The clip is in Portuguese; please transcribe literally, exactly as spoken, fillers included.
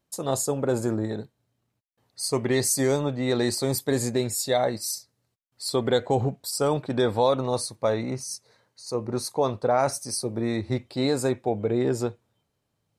nossa nação brasileira, sobre esse ano de eleições presidenciais, sobre a corrupção que devora o nosso país, sobre os contrastes, sobre riqueza e pobreza,